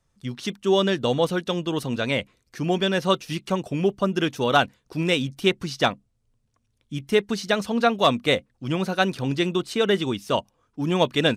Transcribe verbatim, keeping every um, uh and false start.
육십조 원을 넘어설 정도로 성장해 규모면에서 주식형 공모펀드를 추월한 국내 이티에프 시장. 이티에프 시장 성장과 함께 운용사 간 경쟁도 치열해지고 있어 운용업계는